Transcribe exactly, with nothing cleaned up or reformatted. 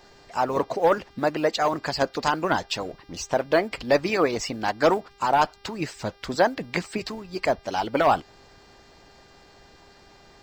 አልወርኩኦል መግለጫውን ከሰጡት አንዱ ናቸው። ሚስተር ደንግ ለቪኦኤ ሲናገሩ አራቱ ይፈቱ ዘንድ ግፊቱ ይቀጥላል ብለዋል።